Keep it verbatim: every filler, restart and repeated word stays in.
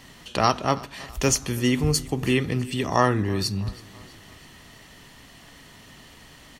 Start-up das Bewegungsproblem in V R lösen.